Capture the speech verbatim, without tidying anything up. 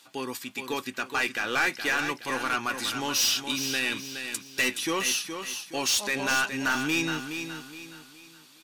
απορροφητικότητα πάει καλά και αν ο προγραμματισμός είναι τέτοιος ώστε να, να μην